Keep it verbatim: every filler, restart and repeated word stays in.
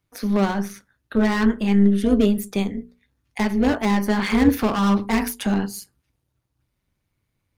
Wadsworth, Graham and Rubinstein, as well as a handful of extras.